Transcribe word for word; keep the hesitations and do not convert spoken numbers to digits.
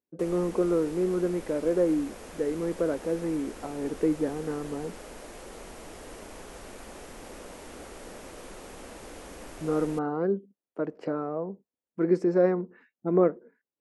Tengo con los mismos de mi carrera y de ahí me voy para casa y a verte y ya nada más. Normal, parchado. Porque usted sabe, amor,